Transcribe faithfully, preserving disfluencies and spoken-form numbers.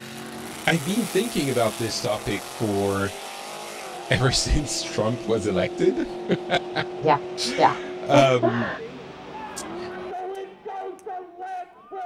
I've been thinking about this topic for ever since Trump was elected. Yeah, yeah. um,